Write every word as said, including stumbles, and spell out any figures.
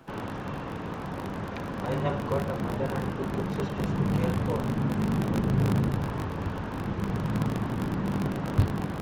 I have got a mother and two big sisters to care for.